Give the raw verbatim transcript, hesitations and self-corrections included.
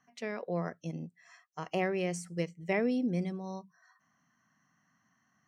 sector or in uh, areas with very minimal